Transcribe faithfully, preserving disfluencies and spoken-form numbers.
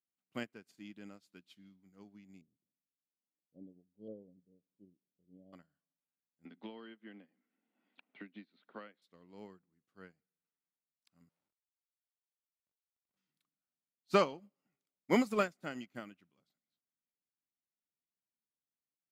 Plant that seed in us that you know we need, and it will grow and bear fruit for the honor and the glory of your name. Through Jesus Christ, our Lord, we pray. Amen. So, when was the last time you counted your blessings?